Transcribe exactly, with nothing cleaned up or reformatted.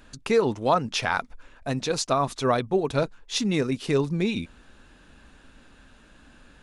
Killed one chap, and just after I bought her, she nearly killed me.